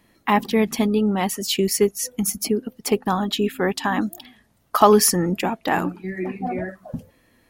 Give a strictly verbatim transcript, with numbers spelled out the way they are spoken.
After attending Massachusetts Institute of Technology for a time, Collison dropped out.